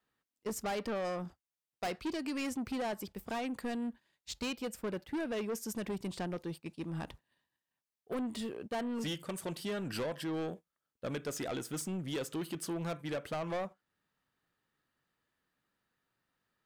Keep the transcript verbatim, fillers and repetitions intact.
ist weiter bei Peter gewesen. Peter hat sich befreien können, steht jetzt vor der Tür, weil Justus natürlich den Standort durchgegeben hat. Und dann... Sie konfrontieren Giorgio damit, dass sie alles wissen, wie er es durchgezogen hat, wie der Plan war.